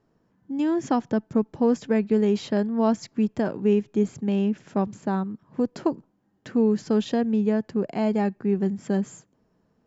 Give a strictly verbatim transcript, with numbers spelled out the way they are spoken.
news of the proposed regulation was greeted with dismay from some who took to social media to air their grievances